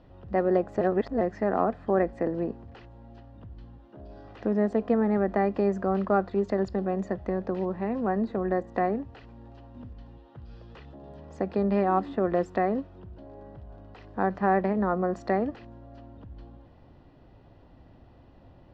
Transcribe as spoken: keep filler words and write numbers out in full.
Double XL Excel और four Excel भी। तो जैसे कि मैंने बताया कि इस गाउन को आप थ्री स्टाइल्स में पहन सकते हो। तो वो है वन शोल्डर स्टाइल, सेकंड है ऑफ शोल्डर स्टाइल और थर्ड है नॉर्मल स्टाइल।